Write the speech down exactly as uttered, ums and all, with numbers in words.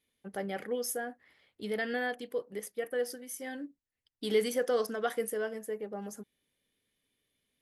montaña rusa y de la nada tipo despierta de su visión y les dice a todos, no, bájense, bájense que vamos a...